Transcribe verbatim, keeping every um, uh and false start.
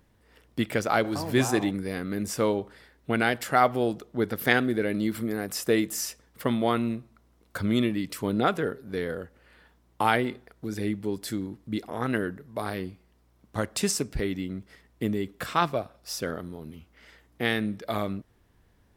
because I was oh, visiting wow. them. And so when I traveled with a family that I knew from the United States, from one community to another there, I was able to be honored by participating in a kava ceremony. And um,